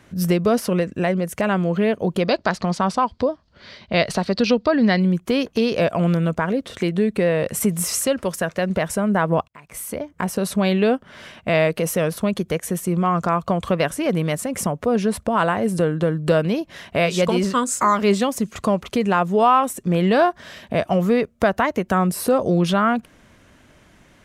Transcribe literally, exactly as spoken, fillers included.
du débat sur l'aide médicale à mourir au Québec parce qu'on s'en sort pas. Euh, ça fait toujours pas l'unanimité et euh, on en a parlé toutes les deux que c'est difficile pour certaines personnes d'avoir accès à ce soin-là, euh, que c'est un soin qui est excessivement encore controversé. Il y a des médecins qui sont pas juste pas à l'aise de, de le donner. Euh, il y a des, en région, c'est plus compliqué de l'avoir, mais là, euh, on veut peut-être étendre ça aux gens